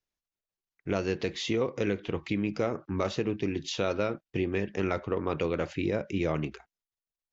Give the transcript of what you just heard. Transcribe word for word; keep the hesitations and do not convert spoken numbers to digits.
La detecció electroquímica va ser utilitzada primer en la cromatografia iònica.